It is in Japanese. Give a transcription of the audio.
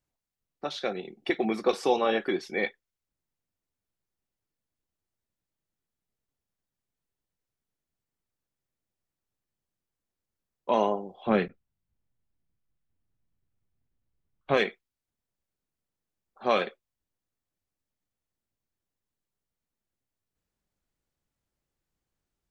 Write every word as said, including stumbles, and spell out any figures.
確かに結構難しそうな役ですね。ああ、はい。はい。はい。